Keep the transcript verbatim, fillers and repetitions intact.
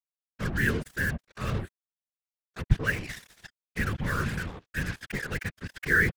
a real sense of a place in a horror film, and a scary, like it's a scary